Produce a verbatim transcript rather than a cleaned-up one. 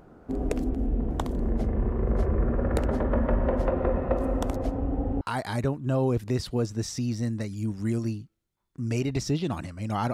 I, I don't know if this was the season that you really made a decision on him. You know, I don't